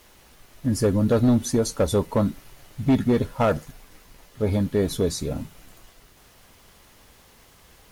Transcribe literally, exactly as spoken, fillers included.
En segundas nupcias casó con Birger Jarl, regente de Suecia.